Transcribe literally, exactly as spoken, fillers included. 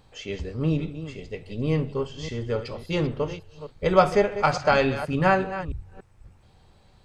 si es de mil, si es de quinientos, si es de ochocientos, él va a hacer hasta el final